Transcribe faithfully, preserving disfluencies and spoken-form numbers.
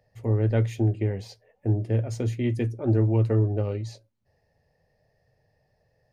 for reduction gears and the associated underwater noise.